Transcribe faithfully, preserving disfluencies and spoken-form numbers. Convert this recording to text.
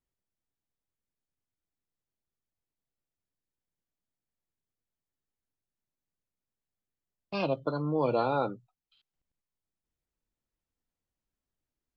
Cara, pra morar,